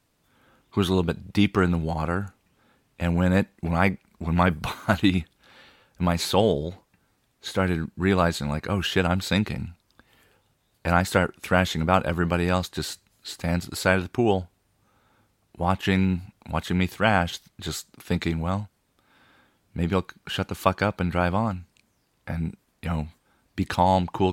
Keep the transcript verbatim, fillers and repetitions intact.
who was a little bit deeper in the water. And when it, when I, when my body and my soul started realizing like, oh shit, I'm sinking. And I start thrashing about, everybody else just stands at the side of the pool, watching, watching me thrash, just thinking, well, maybe I'll shut the fuck up and drive on and, you know, be calm, cool,